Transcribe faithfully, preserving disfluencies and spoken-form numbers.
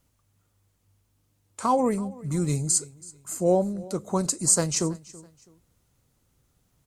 Towering buildings form the quintessential